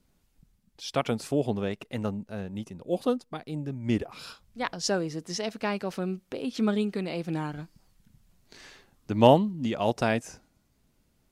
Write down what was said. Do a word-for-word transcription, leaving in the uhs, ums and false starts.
Startend volgende week en dan uh, niet in de ochtend, maar in de middag. Ja, zo is het. Dus even kijken of we een beetje Marien kunnen evenaren. De man die altijd